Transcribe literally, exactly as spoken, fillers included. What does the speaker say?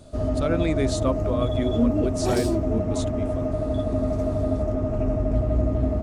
Suddenly they stopped to argue on which side the road was to be found.